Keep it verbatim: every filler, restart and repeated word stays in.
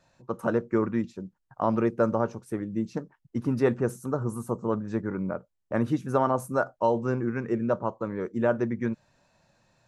da talep gördüğü için, Android'den daha çok sevildiği için ikinci el piyasasında hızlı satılabilecek ürünler. Yani hiçbir zaman aslında aldığın ürün elinde patlamıyor. İleride bir gün